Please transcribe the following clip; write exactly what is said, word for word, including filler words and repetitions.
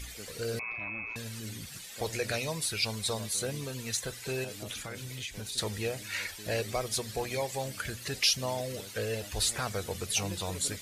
podlegający rządzącym, niestety utrwaliliśmy w sobie bardzo bojową, krytyczną postawę wobec rządzących